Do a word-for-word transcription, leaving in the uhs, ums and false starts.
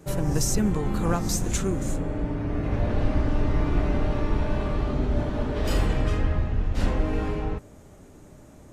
And the symbol corrupts the truth.